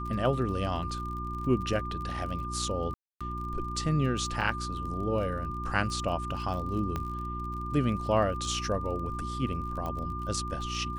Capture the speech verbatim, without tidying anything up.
An elderly aunt, who objected to having it sold, put ten years' taxes with a lawyer and pranced off to Honolulu, leaving Clara to struggle with the heating problem as best she